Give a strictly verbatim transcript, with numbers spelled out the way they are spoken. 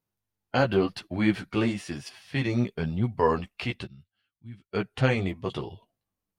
Adult with glasses feeding a newborn kitten with a tiny bottle.